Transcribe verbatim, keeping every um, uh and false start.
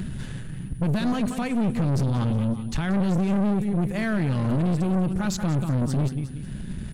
But then, like, Fight Week comes along, and Tyron does the interview with, with Ariel, and then he's doing the press conference, and he's,